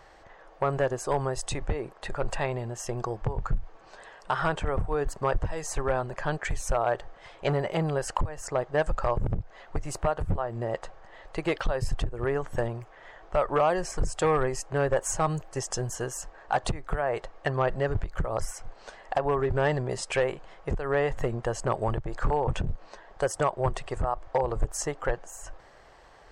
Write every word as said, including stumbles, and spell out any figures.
one that is almost too big to contain in a single book. A hunter of words might pace around the countryside in an endless quest like Nabokov with his butterfly net to get closer to the real thing, but writers of stories know that some distances are too great and might never be crossed, and will remain a mystery if the rare thing does not want to be caught, does not want to give up all of its secrets.